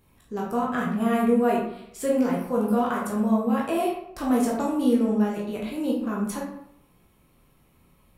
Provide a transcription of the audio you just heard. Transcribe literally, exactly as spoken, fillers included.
แล้วก็อ่านง่ายด้วยซึ่งหลายคนก็อาจจะมองว่าเอ๊ะทำไมจะต้องมีลงรายละเอียดให้มีความชัด